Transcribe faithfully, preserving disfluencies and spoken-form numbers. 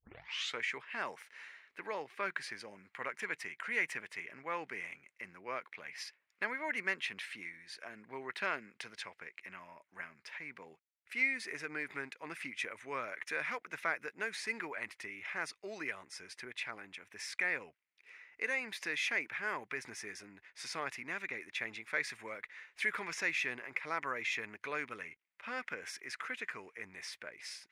Social health. The role focuses on productivity, creativity and well-being in the workplace. Now, we've already mentioned Fuse, and we'll return to the topic in our round table. Fuse is a movement on the future of work to help with the fact that no single entity has all the answers to a challenge of this scale. It aims to shape how businesses and society navigate the changing face of work through conversation and collaboration globally. Purpose is critical in this space.